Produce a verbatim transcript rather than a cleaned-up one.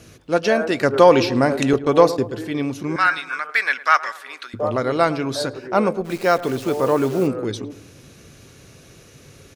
La gente, i cattolici, ma anche gli ortodossi e perfino i musulmani, non appena il Papa ha finito di parlare all'Angelus, hanno pubblicato le sue parole ovunque su